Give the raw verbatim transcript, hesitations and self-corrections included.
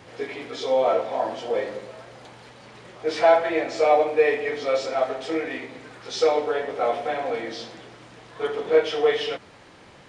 to keep us all out of harm's way. This happy and solemn day gives us an opportunity to celebrate with our families the perpetuation